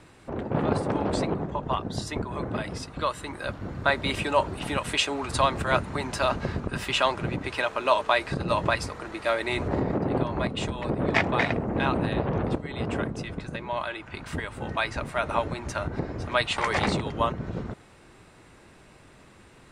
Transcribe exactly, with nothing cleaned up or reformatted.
First of all, single pop-ups, single hook baits. You've got to think that maybe if you're not if you're not fishing all the time throughout the winter, the fish aren't going to be picking up a lot of bait because a lot of bait's not going to be going in. So you've got to make sure that your bait out there is really attractive because they might only pick three or four baits up throughout the whole winter. So make sure it is your one.